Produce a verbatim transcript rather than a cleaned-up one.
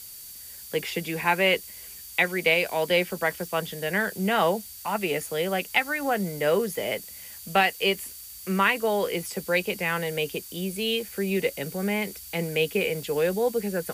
Like, should you have it every day, all day for breakfast, lunch, and dinner? No, obviously. Like, everyone knows it, but it's, my goal is to break it down and make it easy for you to implement and make it enjoyable, because that's the